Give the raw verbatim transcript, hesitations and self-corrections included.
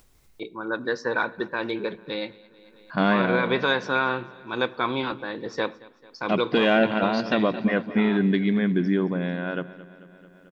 मतलब जैसे रात बिता ली घर पे। हाँ और यार। अभी तो ऐसा मतलब कम ही होता है, जैसे अब सब अब लोग तो तो यार अपने अपने हाँ, उसमें सब अपने सब अपनी हाँ। जिंदगी में बिजी हो गए हैं यार अब।